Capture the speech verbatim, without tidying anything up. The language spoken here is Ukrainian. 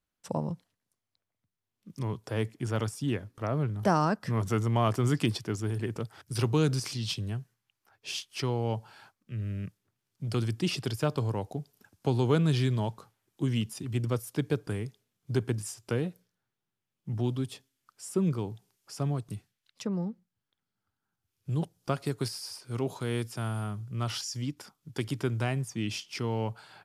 слово. Ну, так як і зараз є, правильно? Так. Ну, це мало тим закінчити взагалі-то. Зробили дослідження, що м, до дві тисячі тридцятого року половина жінок у віці від двадцяти п'яти до п'ятдесяти будуть сингл, самотні. Чому? Ну, так якось рухається наш світ. Такі тенденції, що